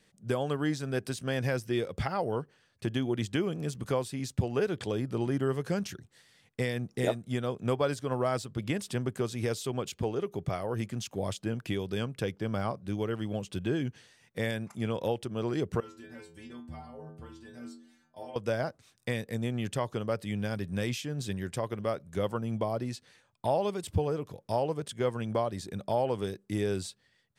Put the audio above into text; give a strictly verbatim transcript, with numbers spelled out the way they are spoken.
The only reason that this man has the power to do what he's doing is because he's politically the leader of a country. And, and yep. you know, nobody's going to rise up against him because he has so much political power. He can squash them, kill them, take them out, do whatever he wants to do. And, you know, ultimately a president has veto power, a president has all of that. And, and then you're talking about the United Nations and you're talking about governing bodies. All of it's political. All of it's governing bodies. And all of it is